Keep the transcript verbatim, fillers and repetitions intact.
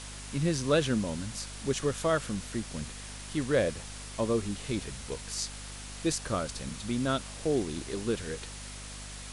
In his leisure moments, which were far from frequent, he read, although he hated books. This caused him to be not wholly illiterate.